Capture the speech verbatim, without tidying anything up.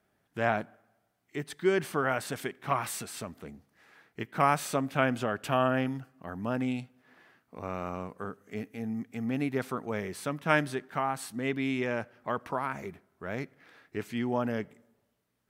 that it's good for us if it costs us something. It costs sometimes our time, our money, uh, or in, in, in many different ways. Sometimes it costs maybe uh, our pride, right? If you want to